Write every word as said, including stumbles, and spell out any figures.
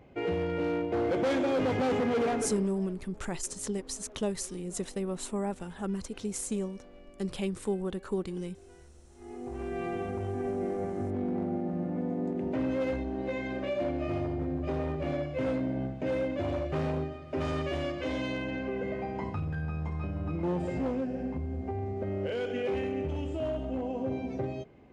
Sir Norman compressed his lips as closely as if they were forever hermetically sealed, and came forward accordingly.